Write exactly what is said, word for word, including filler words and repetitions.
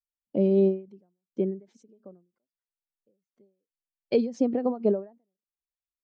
eh, digamos, tienen déficit económico, este, ellos siempre como que logran